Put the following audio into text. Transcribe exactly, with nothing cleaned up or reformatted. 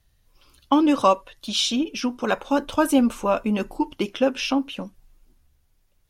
En Europe, Tichy joue pour la troisième fois une Coupe des clubs champions.